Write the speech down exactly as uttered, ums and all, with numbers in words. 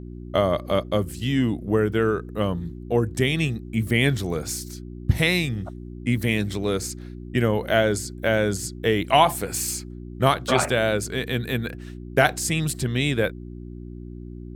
uh, a, a view where they're um, ordaining evangelists, paying evangelists, you know, as as a office, not just right. as and and that seems to me that